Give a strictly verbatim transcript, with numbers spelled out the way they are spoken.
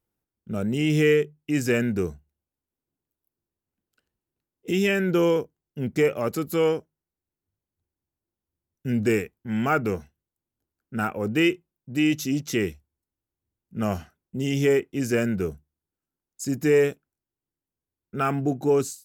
nọ n'ihe ize ndụ. Ihe ndụ nke ọtụtụ nde mmadụ na ụdị dị iche iche nọ n'ihe ize ndụ site na mgbuko